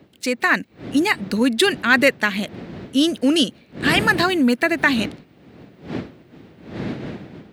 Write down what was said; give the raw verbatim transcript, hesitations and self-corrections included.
ᱪᱮᱛᱟᱱ ᱤᱧᱟᱹᱜ ᱫᱷᱳᱨᱡᱳᱧ ᱟᱫ ᱮᱫ ᱛᱟᱦᱮᱸᱫ ᱾ ᱤᱧ ᱩᱱᱤ ᱟᱭᱢᱟ ᱫᱷᱟᱣᱤᱧ ᱢᱮᱛᱟᱫᱮ ᱛᱟᱦᱮᱸᱫ